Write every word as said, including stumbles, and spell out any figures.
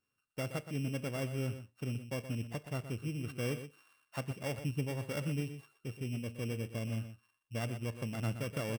Das habt ihr mir netterweise für den Sportsman Podcast zur Verfügung gestellt. Habe ich auch diese Woche veröffentlicht, deswegen an der Stelle der kleine Werbeblock von meiner Seite aus.